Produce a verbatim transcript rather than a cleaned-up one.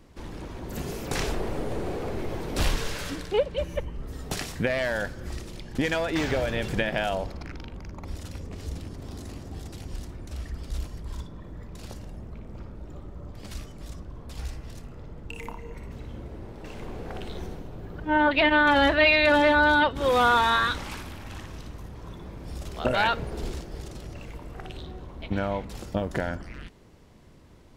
There. You know what? You go in infinite hell. Oh, get on. I think you're going up. What's up? No. Okay.